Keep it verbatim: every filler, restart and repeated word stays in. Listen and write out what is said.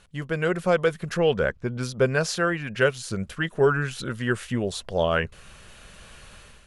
You've been notified by the control deck that it has been necessary to jettison three quarters of your fuel supply.